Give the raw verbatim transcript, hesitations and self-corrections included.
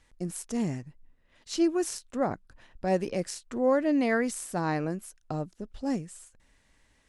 Instead, she was struck by the extraordinary silence of the place.